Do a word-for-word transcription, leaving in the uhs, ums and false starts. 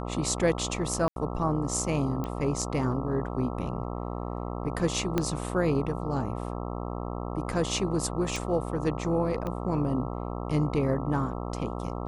She stretched herself upon the sand, face downward, weeping, because she was afraid of life, because she was wishful for the joy of woman and dared not take it.